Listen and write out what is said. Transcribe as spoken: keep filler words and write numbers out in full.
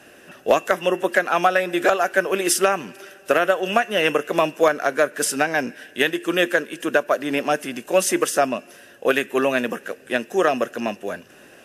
Wakaf merupakan amalan yang digalakkan oleh Islam terhadap umatnya yang berkemampuan agar kesenangan yang dikurniakan itu dapat dinikmati, dikongsi bersama oleh golongan yang, yang kurang berkemampuan.